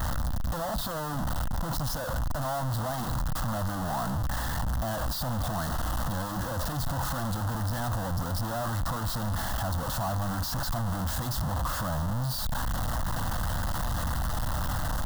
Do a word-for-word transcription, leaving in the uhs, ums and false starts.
it also puts us at an arm's length from everyone at some point. You know, uh, Facebook friends are a good example of this. The average person has, what, five hundred, six hundred Facebook friends.